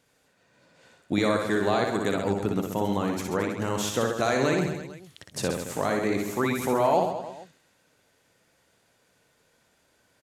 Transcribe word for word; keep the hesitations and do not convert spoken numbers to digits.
We are here live. We're going to open the phone lines right now. Start dialing to Friday Free for All.